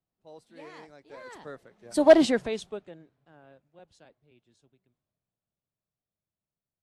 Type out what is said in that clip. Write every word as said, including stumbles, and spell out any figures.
upholstery, yeah, anything like yeah. that. It's perfect. Yeah. So what is your Facebook and uh, website pages so we can